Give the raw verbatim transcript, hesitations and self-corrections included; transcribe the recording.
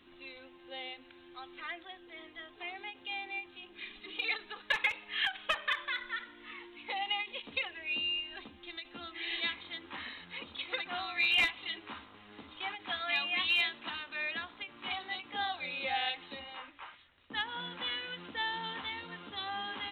to blame. All times listen to thermic energy. Because the word energy is real. Chemical reaction. Chemical reaction. Chemical now reaction. We have covered all six chemical reactions. So there was so there was so